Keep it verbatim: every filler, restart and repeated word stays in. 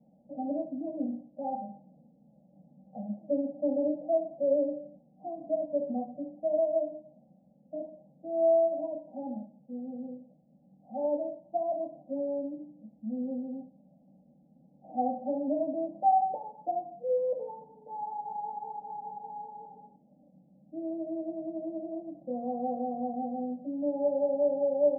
And I was really startled. I've seen so many places, I guess it must be so. But still I cannot see how this Sabbath went with me. How can there be so much that you don't know? You don't know.